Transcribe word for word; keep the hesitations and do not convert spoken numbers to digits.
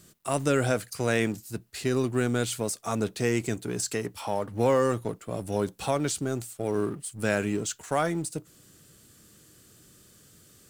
Others have claimed that the pilgrimage was undertaken to escape hard work or to avoid punishment for various crimes that